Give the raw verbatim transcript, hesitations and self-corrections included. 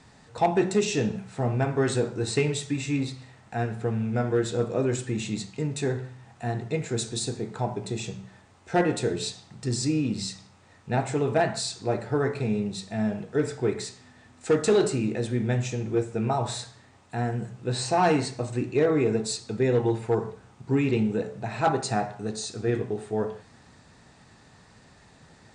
Competition from members of the same species and from members of other species, inter and intraspecific competition. Predators, disease, natural events like hurricanes and earthquakes, fertility, as we mentioned with the mouse, and the size of the area that's available for breeding, the, the habitat that's available for